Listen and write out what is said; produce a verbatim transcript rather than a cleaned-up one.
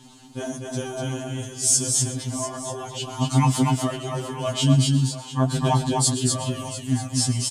Citizen in our election, how confident are you in your elections are conducted securely and